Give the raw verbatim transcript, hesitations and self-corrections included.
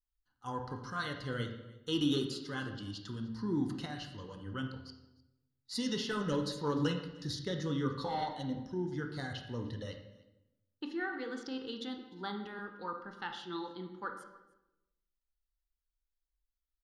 our proprietary eighty-eight strategies to improve cash flow on your rentals. See the show notes for a link to schedule your call and improve your cash flow today. If you're a real estate agent, lender, or professional in Port